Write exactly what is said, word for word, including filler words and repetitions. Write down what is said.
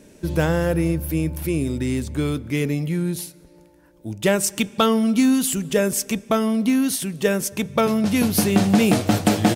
That if it feels good getting used, who just keep on use, who just keep on use, who just keep on using me.